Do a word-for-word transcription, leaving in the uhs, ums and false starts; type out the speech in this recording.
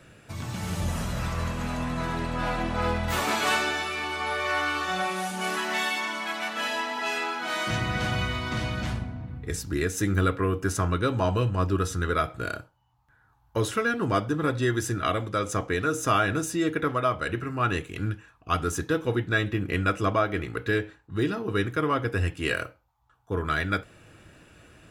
S B S Sinhala ප්‍රවෘත්ති සමග මම මధుරසන විරත්න. ඔස්ට්‍රේලියානු මධ්‍යම රජය විසින් අරමුදල් සපයන සායන සියයකට වඩා වැඩි ප්‍රමාණයකින් අද සිට කොවිඩ් නයින්ටීන් එන්නත් ලබා ගැනීමට වේලාව වෙන් කරවාගත හැකිය. කොරෝනා එන්නත්